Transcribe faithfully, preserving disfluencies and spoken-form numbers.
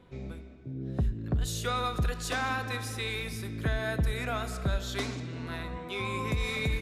Нема що втрачати, всі секрети розкажи мені.